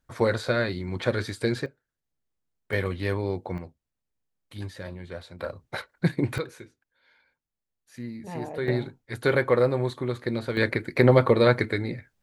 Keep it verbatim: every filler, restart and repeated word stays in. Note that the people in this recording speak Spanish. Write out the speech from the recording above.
fuerza y mucha resistencia, pero llevo como quince años ya sentado. Entonces, sí sí Ah, estoy ya. estoy recordando músculos que no sabía que te que no me acordaba que tenía.